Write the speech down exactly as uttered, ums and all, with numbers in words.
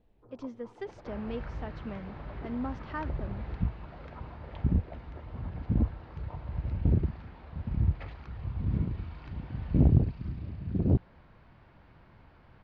It is the system makes such men and must have them.